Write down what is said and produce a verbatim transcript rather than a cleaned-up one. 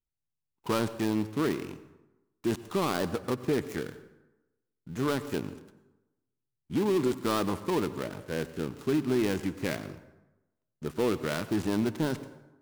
Question three. Describe a picture. Directions. You will describe a photograph as completely as you can. The photograph is in the test